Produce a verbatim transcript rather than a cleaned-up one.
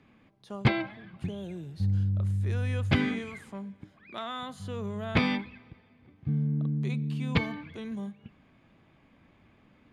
Torturous, I feel your fever from miles around. I'll pick you up in my